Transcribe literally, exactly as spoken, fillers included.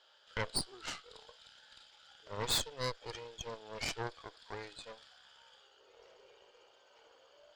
Как слышал. Давай сюда перейдем, маршрутку поедем.